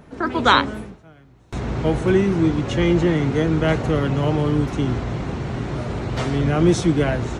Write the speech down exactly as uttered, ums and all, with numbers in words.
Purple dots. Hopefully we'll be changing and getting back to our normal routine. I mean, I miss you guys.